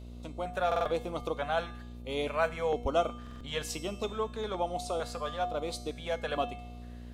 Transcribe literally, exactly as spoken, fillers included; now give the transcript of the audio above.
se encuentra a través de nuestro canal eh, Radio Polar, y el siguiente bloque lo vamos a desarrollar a través de vía telemática.